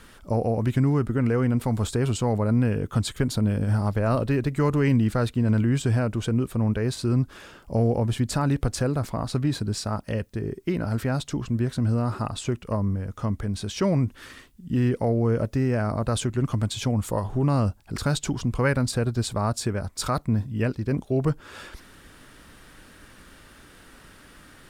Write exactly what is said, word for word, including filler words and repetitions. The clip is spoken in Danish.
Og, og vi kan nu begynde at lave en eller anden form for status over, hvordan konsekvenserne har været. Og det, det gjorde du egentlig faktisk i en analyse her, du sendte ud for nogle dage siden. Og, og hvis vi tager lige et par tal derfra, så viser det sig, at enoghalvfjerds tusind virksomheder har søgt om kompensation, og, og, det er, og der er søgt lønkompensation for et hundrede og halvtreds tusind privatansatte. Det svarer til hver trettende i alt i den gruppe.